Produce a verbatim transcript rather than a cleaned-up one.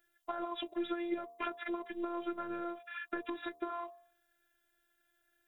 Alors on peut jaillir, pas de la marge de manœuvre, mais tout secteur.